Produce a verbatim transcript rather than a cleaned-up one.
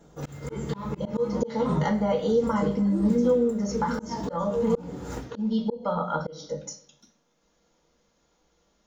Er wurde direkt an der ehemaligen Mündung des Baches Dörpe in die Wupper errichtet.